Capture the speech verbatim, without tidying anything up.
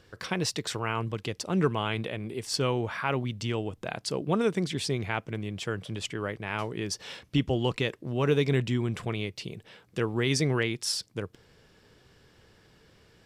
kind of sticks around but gets undermined? And if so, how do we deal with that? So one of the things you're seeing happen in the insurance industry right now is people look at what are they going to do in twenty eighteen? They're raising rates. They're